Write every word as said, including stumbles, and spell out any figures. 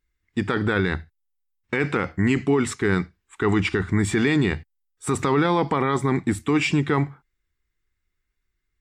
и так далее. Это непольское, в кавычках, население составляло по разным источникам